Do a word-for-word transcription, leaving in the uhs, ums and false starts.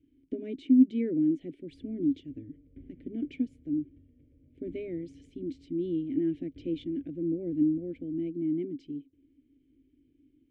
Though my two dear ones had forsworn each other, I could not trust them, for theirs seemed to me an affectation of a more than mortal magnanimity.